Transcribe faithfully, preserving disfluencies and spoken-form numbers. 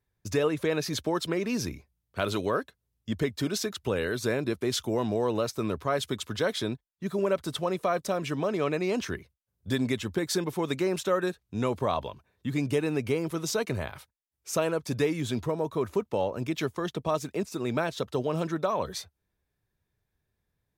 Daily Fantasy Sports Made Easy. How does it work? You pick two to six players, and if they score more or less than their PrizePicks projection, you can win up to twenty-five times your money on any entry. Didn't get your picks in before the game started? No problem. You can get in the game for the second half. Sign up today using promo code FOOTBALL and get your first deposit instantly matched up to one hundred dollars.